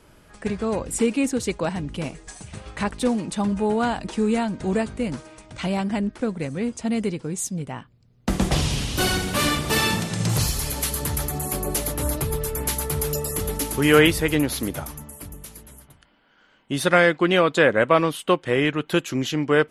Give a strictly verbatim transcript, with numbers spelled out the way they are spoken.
그리고 세계 소식과 함께 각종 정보와 교양, 오락 등 다양한 프로그램을 전해드리고 있습니다. 브이오에이 세계뉴스입니다. 이스라엘군이 어제 레바논 수도 베이루트 중심부에